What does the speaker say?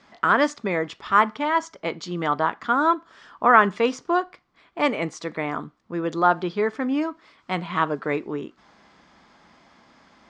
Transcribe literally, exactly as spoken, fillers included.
honest marriage podcast at gmail dot com or on Facebook and Instagram. We would love to hear from you, and have a great week.